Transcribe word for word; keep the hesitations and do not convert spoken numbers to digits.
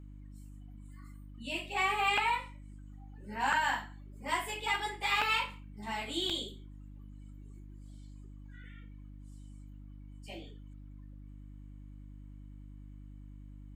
ये क्या है? घ। घ से क्या बनता है? घड़ी। चलिए